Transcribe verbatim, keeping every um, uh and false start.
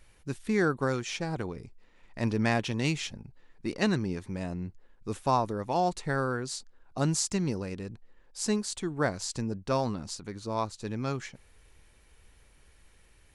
The fear grows shadowy, and imagination, the enemy of men, the father of all terrors, unstimulated, sinks to rest in the dullness of exhausted emotion.